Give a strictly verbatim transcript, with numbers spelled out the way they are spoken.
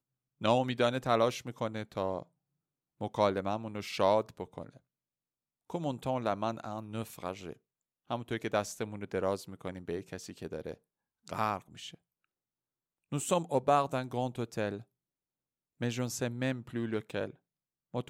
ناامیدانه تلاش میکنه تا مکالمه‌مون رو شاد بکنه. Comme on tend la main à un naufragé. همونطور که دستمون رو دراز میکنیم به یک کسی که داره غرق میشه. Nous sommes au bar d'un grand hôtel. Mais je ne sais même plus lequel. ما تو